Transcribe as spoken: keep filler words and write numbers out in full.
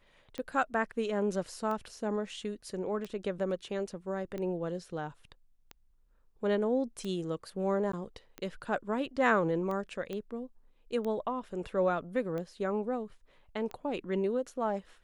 to cut back the ends of soft summer shoots in order to give them a chance of ripening what is left. When an old tea looks worn out, if cut right down in March or April, it will often throw out vigorous young growth and quite renew its life.